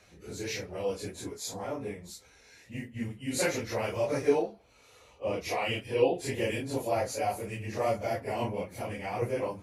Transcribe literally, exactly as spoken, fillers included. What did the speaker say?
position relative to its surroundings, you, you, you essentially drive up a hill, a giant hill, to get into Flagstaff, and then you drive back down one coming out of it on